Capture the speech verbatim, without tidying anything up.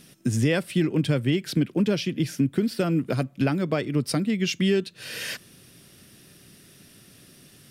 sehr viel unterwegs mit unterschiedlichsten Künstlern, hat lange bei Edo Zanki gespielt.